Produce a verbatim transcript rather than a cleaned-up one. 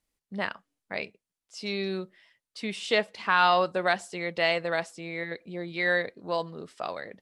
now, right? To, to shift how the rest of your day, the rest of your, your year will move forward.